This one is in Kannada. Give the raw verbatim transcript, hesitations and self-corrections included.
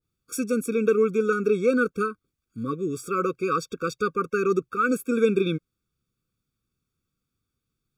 ಆಕ್ಸಿಜನ್ ಸಿಲಿಂಡರ್ ಉಳ್ದಿಲ್ಲ ಅಂದ್ರೆ ಏನರ್ಥ? ಮಗು ಉಸಿರಾಡೋಕೆ ಅಷ್ಟು ಕಷ್ಟ ಪಡ್ತಾ ಇರೋದು ಕಾಣಿಸ್ತಿಲ್ವೇನ್ರಿ ನಿಮ್?